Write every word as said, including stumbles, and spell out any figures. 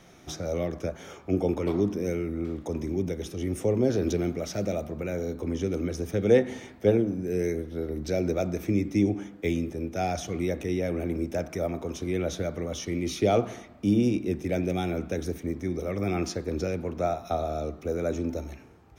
de l'Horta un com conegut el contingut d'aquests informes. Ens hem emplaçat a la propera comissió del mes de febrer per realitzar el debat definitiu i intentar assolir aquella unanimitat que vam aconseguir en la seva aprovació inicial i tirar endavant el text definitiu de l'ordenança que ens ha de portar al ple de l'Ajuntament.